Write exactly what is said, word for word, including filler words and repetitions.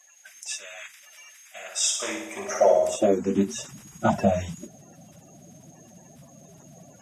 It's uh, uh, speed control so that it's at a